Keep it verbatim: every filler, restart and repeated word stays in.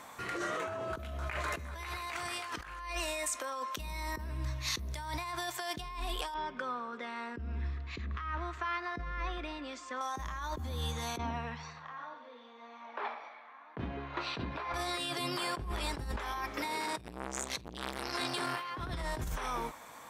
Whenever your heart is broken, don't ever forget you're golden. I will find the light in your soul, I'll be there. I'll be there. Never leaving you in the darkness, even when you're out of focus.